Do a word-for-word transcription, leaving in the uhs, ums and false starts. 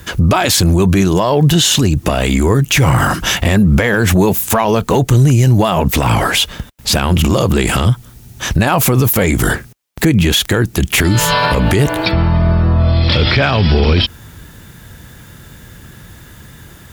Bison will be lulled to sleep by your charm, and bears will frolic openly in wildflowers. Sounds lovely, huh? Now for the favor. Could you skirt the truth a bit? A cowboy